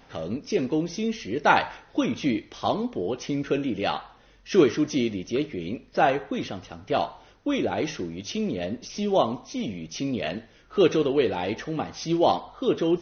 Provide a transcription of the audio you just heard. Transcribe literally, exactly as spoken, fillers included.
腾建功新时代，汇聚磅礴青春力量。市委书记李杰云在会上强调，未来属于青年，希望寄予青年。贺州的未来充满希望，贺州